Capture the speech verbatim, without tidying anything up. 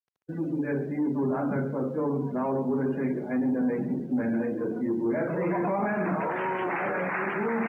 In der Team- und Antragsfraktion Klaus Budacek, einen der mächtigsten Männer in der C S U. Herzlich willkommen.